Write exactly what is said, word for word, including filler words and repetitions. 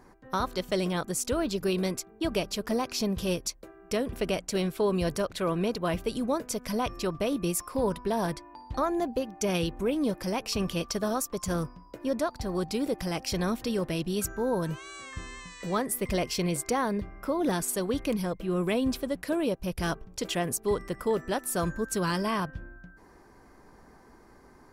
After filling out the storage agreement, you'll get your collection kit. Don't forget to inform your doctor or midwife that you want to collect your baby's cord blood. On the big day, bring your collection kit to the hospital. Your doctor will do the collection after your baby is born. Once the collection is done, call us so we can help you arrange for the courier pickup to transport the cord blood sample to our lab.